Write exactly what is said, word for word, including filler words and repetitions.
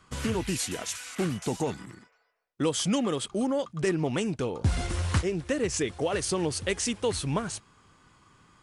noticias punto com. Los números uno del momento. Entérese cuáles son los éxitos más